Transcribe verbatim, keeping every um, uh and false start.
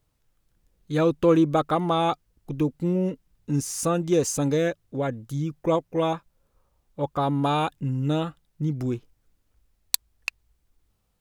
Yau tɔli bakama kutoku nsandi ɛsangɛ wadi klua-klua ɔkama nna nibue.